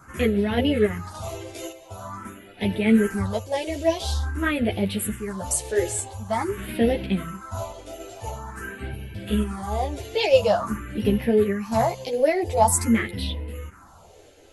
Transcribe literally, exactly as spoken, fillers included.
in Ronnie Red. Again with your lip liner brush, line the edges of your lips first, then fill it in. And there you go. You can curl your hair and wear a dress to match.